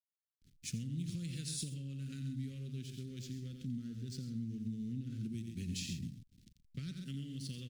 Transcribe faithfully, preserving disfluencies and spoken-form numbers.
شما میخوای حس و حال انبیا رو داشته باشی و تو مجلس امیرالمومنین اهل بیت بنشینی. بعد امام صادق